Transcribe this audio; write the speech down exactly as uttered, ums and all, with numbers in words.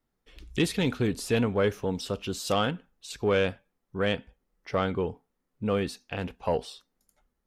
These can include standard waveforms such as sine, square, ramp, triangle, noise, and pulse.